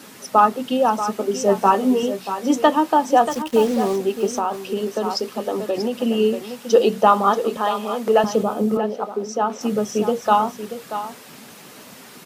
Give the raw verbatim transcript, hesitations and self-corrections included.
इस पार्टी के आसिफ अली जरदारी ने जिस तरह का सियासी खेल नोंदे के साथ खेलकर उसे खत्म करने के लिए जो इकदाम उठाए हैं, बिलाशुबा उन्होंने अपनी सियासी बसीरत का